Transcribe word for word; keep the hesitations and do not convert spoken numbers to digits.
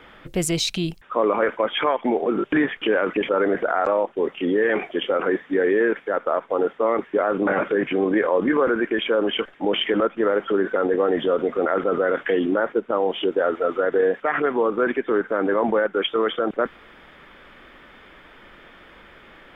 پزشکی کالاهای قاچاق معضلی است که از کشورهای مثل عراق، ترکیه، کشورهای سی آی اس یا حتی افغانستان یا از مرزهای جنوبی آبی وارد کشور میشه. مشکلاتی که برای تولید کنندگان ایجاد میکنه از نظر قیمت تمام شده، از نظر سهم بازاری که تولید کنندگان باید داشته باشند.